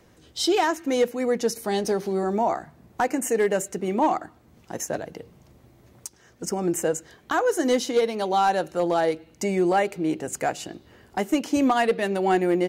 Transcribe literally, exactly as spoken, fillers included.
She asked me if we were just friends or if we were more. I considered us to be more. I said I did. This woman says, I was initiating a lot of the, like, do you like me discussion. I think he might have been the one who initiated